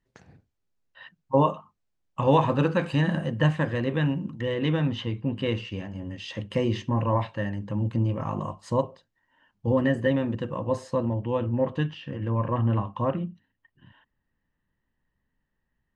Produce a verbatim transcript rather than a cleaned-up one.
هو هو حضرتك هنا الدفع غالبا غالبا مش هيكون كاش، يعني مش هتكيش مرة واحدة، يعني انت ممكن يبقى على اقساط. وهو ناس دايما بتبقى باصة لموضوع المورتج اللي هو الرهن العقاري.